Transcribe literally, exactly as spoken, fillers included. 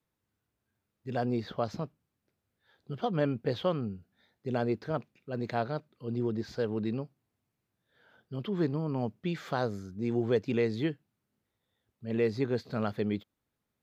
de l'année soixante, nous ne sommes pas même personne de l'année trente, l'année quarante, au niveau des cerveaux de nous. Nous trouvons nous dans une phase d'ouvrir les yeux, mais les yeux restent dans la fermeture.